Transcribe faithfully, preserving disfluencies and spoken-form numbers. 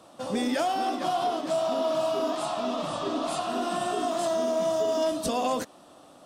Me young talk.